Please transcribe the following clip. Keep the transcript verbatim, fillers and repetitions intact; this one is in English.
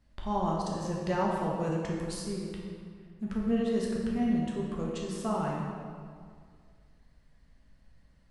paused as if doubtful whether to proceed, and permitted his companion to approach his side.